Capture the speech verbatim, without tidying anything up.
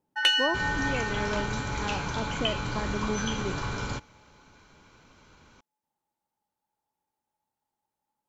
Both he and Aaron are upset by the movie leak.